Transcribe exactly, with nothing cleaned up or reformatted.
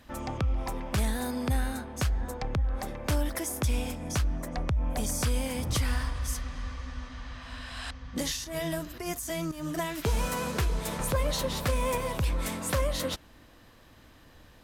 Не о нас, только здесь и сейчас. Дыши, люби, цени мгновенье. Слышишь, верь, слышишь.